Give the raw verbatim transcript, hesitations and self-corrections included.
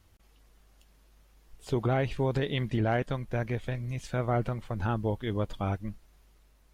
Zugleich wurde ihm die Leitung der Gefängnisverwaltung von Hamburg übertragen.